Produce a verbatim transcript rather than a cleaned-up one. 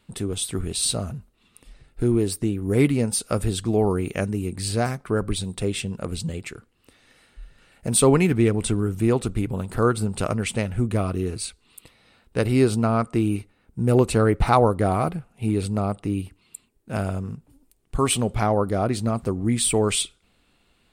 to us through his Son, who is the radiance of his glory and the exact representation of his nature. And so we need to be able to reveal to people, encourage them to understand who God is, that he is not the military power God. He is not the um, personal power God. He's not the resource